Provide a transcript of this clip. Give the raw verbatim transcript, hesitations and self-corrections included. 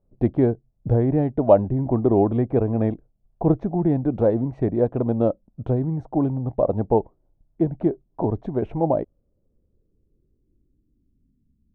ഒറ്റയ്ക്ക് ധൈര്യമായിട്ട് വണ്ടിയും കൊണ്ട് റോഡിലേക്ക് ഇറങ്ങണേൽ കുറച്ചുകൂടി എൻ്റെ ഡ്രൈവിംഗ് ശരിയാക്കണമെന്ന് ഡ്രൈവിംഗ് സ്കൂളിൽ നിന്ന് പറഞ്ഞപ്പോൾ എനിക്ക് കുറച്ച് വിഷമമായി.